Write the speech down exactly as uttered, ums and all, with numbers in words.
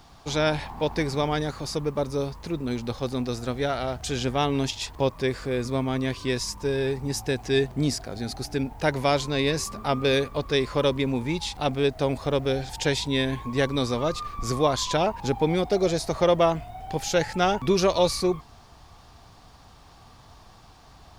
Że po tych złamaniach osoby bardzo trudno już dochodzą do zdrowia, a przeżywalność po tych złamaniach jest niestety niska. W związku z tym tak ważne jest, aby o tej chorobie mówić, aby tą chorobę wcześnie diagnozować, zwłaszcza, że pomimo tego, że jest to choroba powszechna, dużo osób